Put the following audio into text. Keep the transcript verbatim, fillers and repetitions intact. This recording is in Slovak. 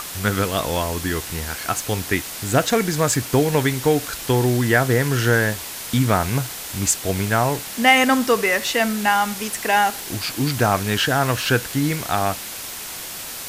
Sme veľa o audioknihách, aspoň ty. Začali by sme asi tou novinkou, ktorú ja viem, že Ivan mi spomínal. Nejenom tobě, všem nám víckrát. Už, už dávnejšie, áno, všetkým a